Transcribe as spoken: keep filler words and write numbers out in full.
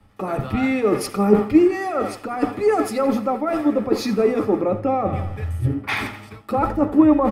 Капец, капец, капец, я уже до Вайнвуда почти доехал, братан. Как такое